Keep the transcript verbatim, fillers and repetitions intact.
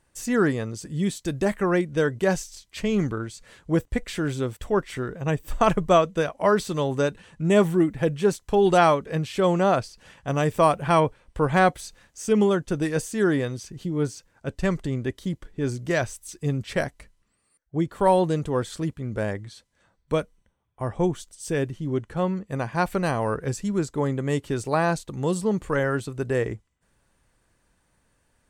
Syrians used to decorate their guests' chambers with pictures of torture, and I thought about the arsenal that Nevrut had just pulled out and shown us, and I thought how perhaps, similar to the Assyrians, he was attempting to keep his guests in check. We crawled into our sleeping bags, but our host said he would come in a half an hour as he was going to make his last Muslim prayers of the day.